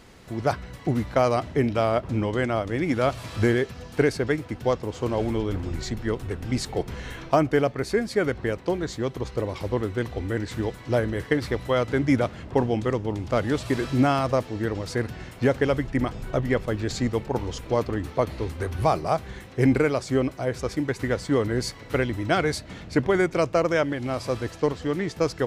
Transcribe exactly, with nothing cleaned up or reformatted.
Pudá, ubicada en la novena avenida de trece veinticuatro, zona uno del municipio de Pisco. Ante la presencia de peatones y otros trabajadores del comercio, la emergencia fue atendida por bomberos voluntarios, quienes nada pudieron hacer, ya que la víctima había fallecido por los cuatro impactos de bala. En relación a estas investigaciones preliminares, se puede tratar de amenazas de extorsionistas que